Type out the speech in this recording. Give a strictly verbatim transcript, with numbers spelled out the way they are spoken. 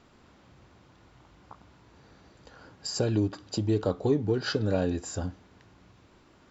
салют тебе какой больше нравится